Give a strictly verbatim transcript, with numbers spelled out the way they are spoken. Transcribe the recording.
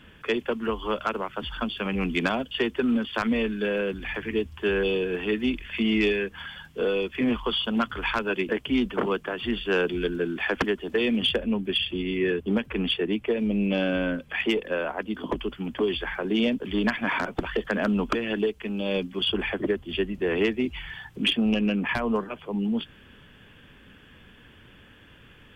كي تبلغ أربعة فاصلة خمسة مليون دينار. سيتم استعمال الحافلات هذه في فيما يخص النقل الحضري. أكيد هو تعزيز الحافلات هذه من شأنه باش يمكن الشركة من إحياء عديد الخطوط المتواجدة حاليا اللي نحن في الحقيقة نأمنوا بها، لكن بوصول الحافلات الجديدة هذه باش نحاولوا نرفعوا من مستوى